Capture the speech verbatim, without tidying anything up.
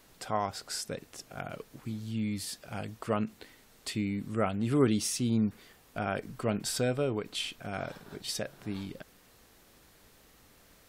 tasks that uh, we use uh, Grunt to run. You've already seen uh, Grunt server, which uh, which set the